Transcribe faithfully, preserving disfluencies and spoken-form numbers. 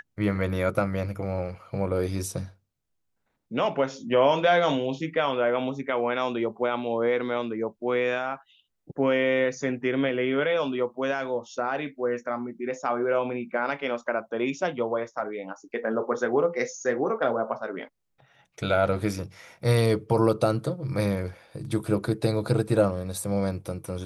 Bienvenido también, como, como lo dijiste. No, pues yo donde haga música, donde haga música buena, donde yo pueda moverme, donde yo pueda pues sentirme libre, donde yo pueda gozar y pues transmitir esa vibra dominicana que nos caracteriza, yo voy a estar bien. Así que tenlo por seguro que es seguro que la voy a pasar bien. Claro que sí. Eh, por lo tanto, eh, yo creo que tengo que retirarme en este momento, entonces